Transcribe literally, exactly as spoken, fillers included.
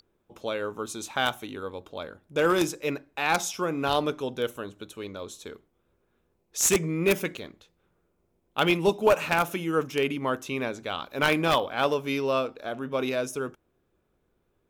player versus half a year of a player. There is an astronomical difference between those two. Significant. I mean, look what half a year of J D Martinez got. And I know, Al Avila, everybody has their...